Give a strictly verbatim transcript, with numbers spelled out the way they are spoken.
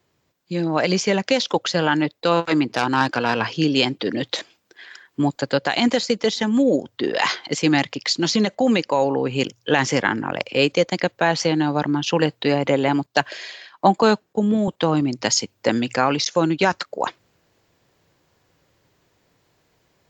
Joo, eli siellä keskuksella nyt toiminta on aika lailla hiljentynyt, mutta tota, entäs sitten se muu työ esimerkiksi? No sinne kummikouluihin Länsirannalle ei tietenkään pääse, ne on varmaan suljettuja edelleen, mutta onko joku muu toiminta sitten, mikä olisi voinut jatkua?